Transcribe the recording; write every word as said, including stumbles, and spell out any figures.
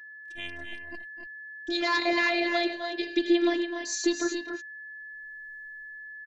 Yeah, I like, I like, it became like super, super.